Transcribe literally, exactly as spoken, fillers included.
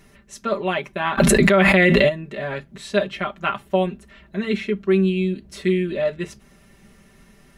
spelt like that, go ahead and uh, search up that font, and then it should bring you to uh, this